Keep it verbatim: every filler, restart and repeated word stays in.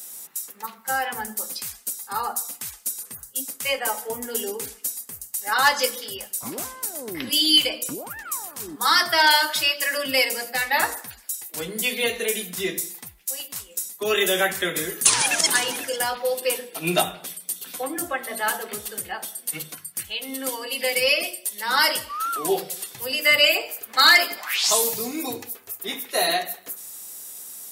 మక్కారం అనుకోవచ్చు. ఇత్తెద పొన్నులు ರಾಜಕೀಯ ಕ್ರೀಡೆ ಮಾತಾ ಕ್ಷೇತ್ರಡು ಉಳ್ಳೇರು ಗೊತ್ತಾಂಡ ಒಂಜಿ ಕ್ಷೇತ್ರ ಇಜ್ಜೇರು ಕೋರಿದ ಕಟ್ಟಡು ಐಕಲ ಪೋಪೆರು ಅಂದ ಪೊಣ್ಣು ಪಂಡದಾದ ಗೊತ್ತುಂಡ ಹೆಣ್ಣು ಒಲಿದರೆ ನಾರಿ ಓ ಒಲಿದರೆ ಮಾರಿ ಹೌದುಂಬು ಇತ್ತೆ